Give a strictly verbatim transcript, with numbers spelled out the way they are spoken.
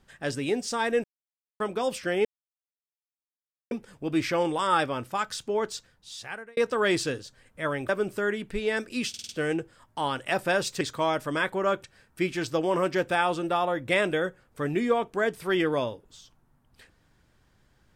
as the inside info from Gulfstream will be shown live on Fox Sports Saturday at the races, airing seven thirty p.m. Eastern on F S two. This card from Aqueduct features the one hundred thousand dollars Gander for New York-bred three-year-olds.